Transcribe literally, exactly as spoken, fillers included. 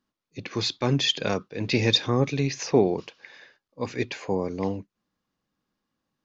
It was bunched up, and he had hardly thought of it for a long time.